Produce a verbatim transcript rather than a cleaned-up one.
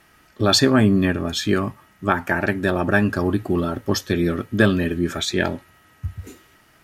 La seva innervació va a càrrec de la branca auricular posterior del nervi facial.